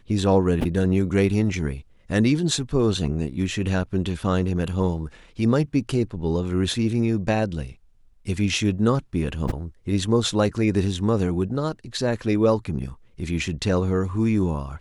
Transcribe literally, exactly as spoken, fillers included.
He's already done you great injury, and even supposing that you should happen to find him at home, he might be capable of receiving you badly. If he should not be at home, it is most likely that his mother would not exactly welcome you if you should tell her who you are